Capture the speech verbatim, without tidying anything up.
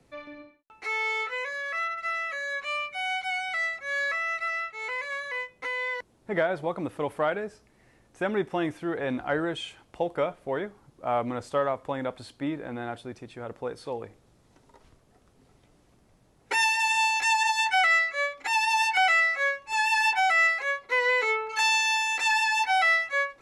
Hey guys, welcome to Fiddle Fridays. Today I'm going to be playing through an Irish polka for you. Uh, I'm going to start off playing it up to speed and then actually teach you how to play it slowly.